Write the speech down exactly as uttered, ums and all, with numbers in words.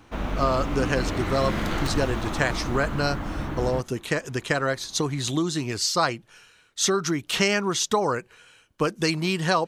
uh, that has developed. He's got a detached retina along with the, ca the cataracts, so he's losing his sight. Surgery can restore it, but they need help.